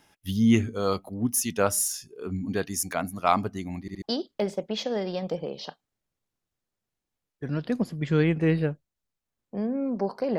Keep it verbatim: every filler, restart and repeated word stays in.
wie äh, gut sie das ähm, unter diesen ganzen Rahmenbedingungen. Die Y el cepillo de dientes de ella. Pero no tengo cepillo de dientes de ella. Mm, búsquelo.